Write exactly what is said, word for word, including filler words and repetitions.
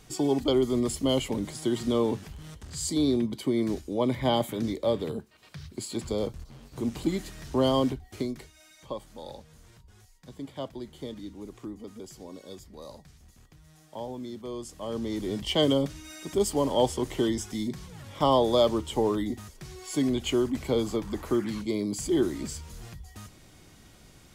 It's a little better than the Smash one because there's no seam between one half and the other. It's just a complete round pink puffball. I think Happily Candied would approve of this one as well. All amiibos are made in China, but this one also carries the HAL Laboratory signature because of the Kirby game series.